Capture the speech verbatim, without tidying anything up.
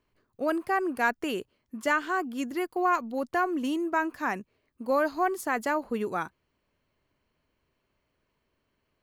ᱚᱱᱠᱟᱱ ᱜᱟᱛᱮ ᱡᱟᱦᱟᱸ ᱜᱤᱫᱽᱨᱟᱹ ᱠᱚᱣᱟᱜ ᱵᱳᱛᱟᱢ ᱞᱤᱱ ᱵᱟᱝᱠᱷᱟᱱ ᱜᱚᱲᱦᱚᱱ ᱥᱟᱡᱟᱣ ᱦᱩᱭᱩᱜᱼᱟ ᱾